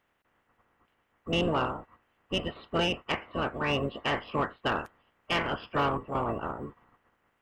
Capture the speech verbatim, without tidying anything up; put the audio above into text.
Meanwhile, he displayed excellent range at shortstop and a strong throwing arm.